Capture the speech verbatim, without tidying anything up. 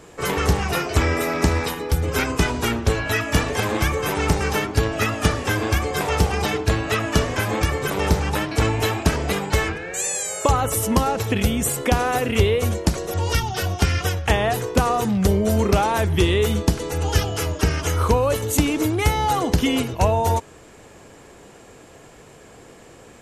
Посмотри скорей, это муравей, хоть и мелкий, он